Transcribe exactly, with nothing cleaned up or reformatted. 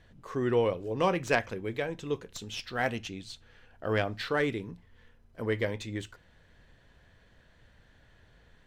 crude oil. Well, not exactly. We're going to look at some strategies around trading, and we're going to use